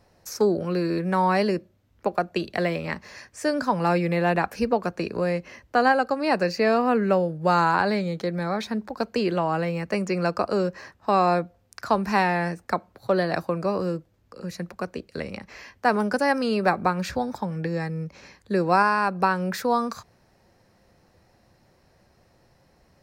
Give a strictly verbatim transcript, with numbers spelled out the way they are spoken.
สูงหรือน้อยหรือปกติอะไรอย่างเงี้ยซึ่งของเราอยู่ในระดับที่ปกติเว้ยตอนแรกเราก็ไม่อยากจะเชื่อว่าโลวาอะไรอย่างเงี้ยเก็ทไหมว่าฉันปกติหรออะไรเงี้ยแต่จริงๆแล้วก็เออพอ compare กับคนหลายๆคนก็เออเออฉันปกติอะไรเงี้ยแต่มันก็จะมีแบบบางช่วงของเดือนหรือว่าบางช่วง